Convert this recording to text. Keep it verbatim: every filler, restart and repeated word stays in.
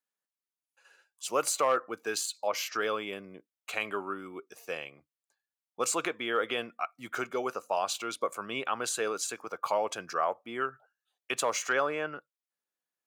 So let's start with this Australian kangaroo thing. Let's look at beer. Again, you could go with a Foster's, but for me, I'm going to say let's stick with a Carlton Drought beer. It's Australian.